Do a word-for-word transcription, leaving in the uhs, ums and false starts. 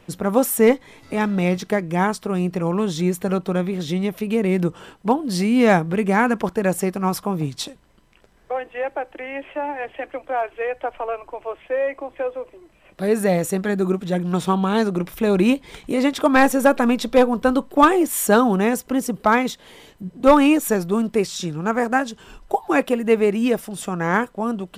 Para você é a médica gastroenterologista, doutora Virgínia Figueiredo. Bom dia, obrigada por ter aceito o nosso convite. Bom dia, Patrícia. É sempre um prazer estar falando com você e com seus ouvintes. Pois é, sempre é do Grupo Diagnóstico Mais, do Grupo Fleury. E a gente começa exatamente perguntando quais são, né, as principais doenças do intestino. Na verdade, como é que ele deveria funcionar, quando